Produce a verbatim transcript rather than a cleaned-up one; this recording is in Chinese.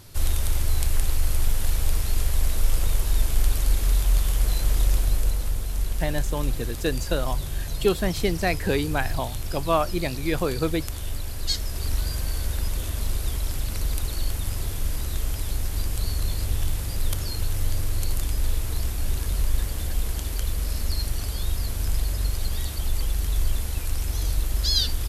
Panasonic 的政策哦，就算现在可以买哦，搞不好一两个月后也会被。